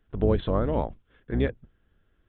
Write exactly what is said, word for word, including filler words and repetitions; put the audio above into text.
The boy saw it all. And yet,